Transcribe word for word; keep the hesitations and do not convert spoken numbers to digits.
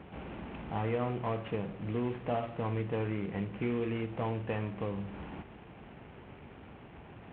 Ion Orchard, Blue Stars Dormitory and Kiew Lee Tong Temple.